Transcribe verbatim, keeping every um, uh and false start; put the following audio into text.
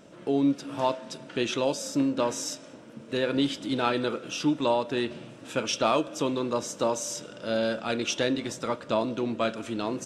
und hat beschlossen, dass der nicht in einer Schublade verstaubt, sondern dass das äh, ein ständiges Traktandum bei der Finanz